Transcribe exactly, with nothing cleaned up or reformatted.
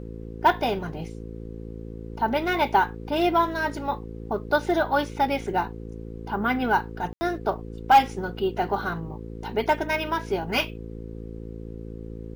がテーマです。食べ慣れた定番の味もほっとする美味しさですが、たまにはガツンとスパイスの効いたご飯も食べたくなりますよね。